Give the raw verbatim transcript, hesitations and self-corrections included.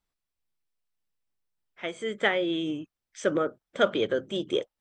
还是在什么特别的地点？